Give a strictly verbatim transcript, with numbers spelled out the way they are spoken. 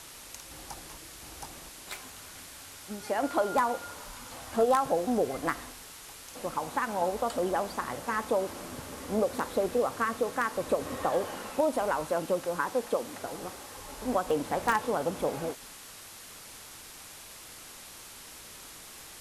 想退休，退休好悶啊！做後生我好多退休晒，加租五六十歲都話加租加到做唔到，搬上樓上做做下都做唔到咯。咁我哋唔使加租係咁做去。